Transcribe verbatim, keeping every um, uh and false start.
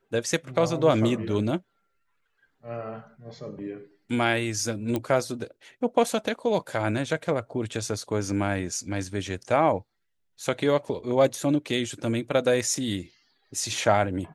Deve ser por causa Não, do não amido, sabia. né? Ah, não sabia. Mas ah, no caso de... eu posso até colocar, né? Já que ela curte essas coisas mais, mais vegetal, só que eu, aclo- eu adiciono queijo também para dar esse, esse charme.